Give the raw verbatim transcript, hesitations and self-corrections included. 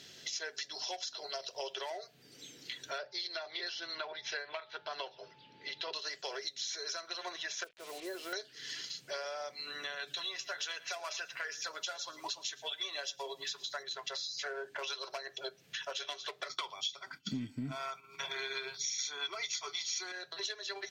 Widuchowską nad Odrą i na Mierzyn na ulicę Marcepanową. I to do tej pory. I zaangażowanych jest setka żołnierzy. To nie jest tak, że cała setka jest cały czas, oni muszą się podmieniać, bo nie są w stanie cały czas każdy normalnie, znaczy non-stop pracować, tak? Mm-hmm. No i co? Nic, będziemy działali